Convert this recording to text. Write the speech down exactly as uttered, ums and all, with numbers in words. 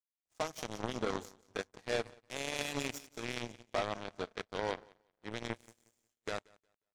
function in Windows that have any string parameter at all, even if got